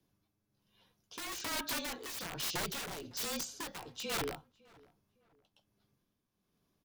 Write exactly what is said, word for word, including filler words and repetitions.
听说这样一小时就累积四百句了。